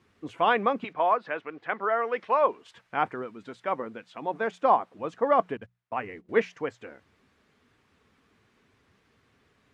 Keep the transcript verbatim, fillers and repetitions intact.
Fine Monkey Paws has been temporarily closed after it was discovered that some of their stock was corrupted by a wish twister.